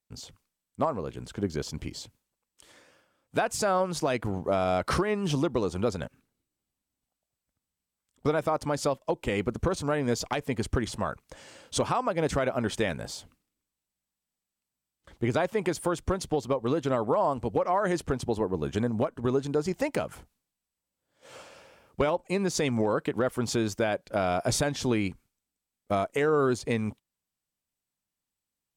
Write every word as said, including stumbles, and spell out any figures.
Non-religions could exist in peace. That sounds like uh, cringe liberalism, doesn't it? But then I thought to myself, okay, but the person writing this, I think, is pretty smart. So how am I going to try to understand this? Because I think his first principles about religion are wrong, but what are his principles about religion, and what religion does he think of? Well, in the same work, it references that uh, essentially uh, errors in